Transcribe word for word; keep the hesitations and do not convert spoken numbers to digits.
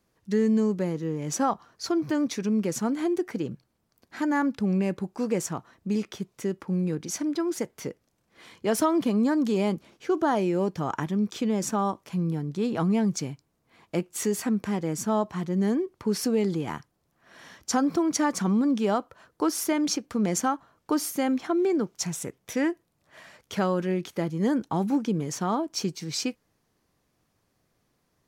르누베르에서 손등 주름 개선 핸드크림, 하남 동네 복국에서 밀키트 복요리 삼 종 세트, 여성 갱년기엔 휴바이오 더 아름퀸에서 갱년기 영양제, 엑스 삼십팔에서 바르는 보스웰리아, 전통차 전문기업 꽃샘 식품에서 꽃샘 현미녹차 세트, 겨울을 기다리는 어부김에서 지주식